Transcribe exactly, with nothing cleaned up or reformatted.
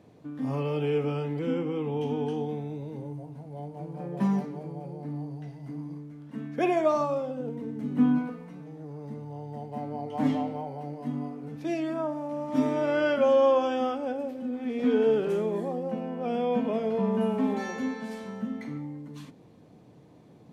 하나님은 그분으로 필요한